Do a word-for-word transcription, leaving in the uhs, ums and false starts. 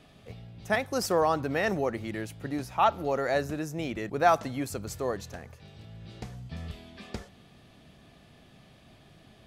Tankless or on-demand water heaters produce hot water as it is needed without the use of a storage tank.